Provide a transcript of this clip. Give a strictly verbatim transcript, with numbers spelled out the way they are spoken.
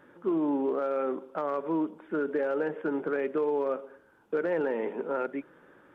Cu uh, a avut de ales între două rele, adică